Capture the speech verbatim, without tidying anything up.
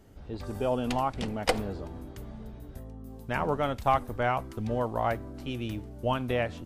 is the built-in locking mechanism. Now we're going to talk about the MoreRide T V one